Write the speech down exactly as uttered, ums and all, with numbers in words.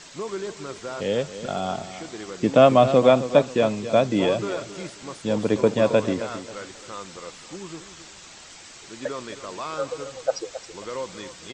Oke, nah kita masukkan teks yang tadi ya, yang berikutnya tadi.